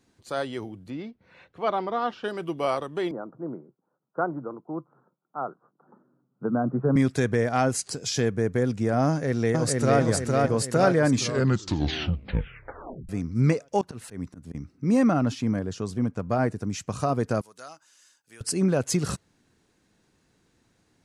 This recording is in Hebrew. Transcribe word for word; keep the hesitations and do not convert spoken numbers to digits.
מוצא יהודי, כבר אמרה שמדובר בעניין פנימי. כאן גדעון קוץ, אלסט. ומאנטישמיות באלסט שבבלגיה אל אוסטרליה. באוסטרליה נשענת רשות. מאות אלפי מתנדבים. מי הם האנשים האלה שעוזבים את הבית, את המשפחה ואת העבודה, ויוצאים להציל